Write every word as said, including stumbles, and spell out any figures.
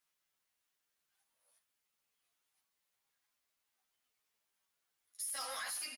São, acho que